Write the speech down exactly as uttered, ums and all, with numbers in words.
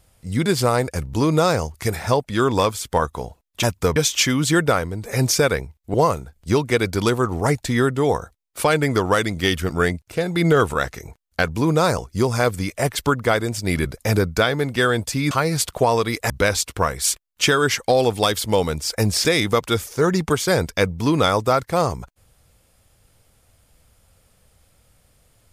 U Design at Blue Nile can help your love sparkle. At the Just Choose Your Diamond and Setting. One, you'll get it delivered right to your door. Finding the right engagement ring can be nerve-wracking. At Blue Nile, you'll have the expert guidance needed and a diamond guarantee, highest quality at best price. Cherish all of life's moments and save up to thirty percent at Blue Nile dot com.